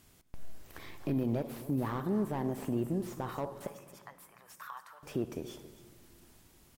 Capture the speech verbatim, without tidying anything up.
In den letzten Jahren seines Lebens war hauptsächlich als Illustrator tätig.